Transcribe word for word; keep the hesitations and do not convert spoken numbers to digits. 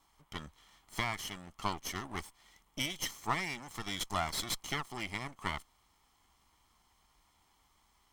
and fashion culture, with each frame for these glasses carefully handcrafted.